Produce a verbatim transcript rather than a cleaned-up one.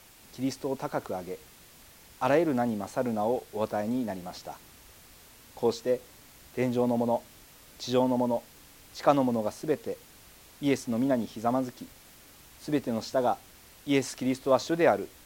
キリストを高く上げ、あらゆる名に勝る名をお与えになりました。こうして天上のもの、地上のもの、地下のものがすべてイエスの皆にひざまずき、すべての舌がイエス・キリストは主である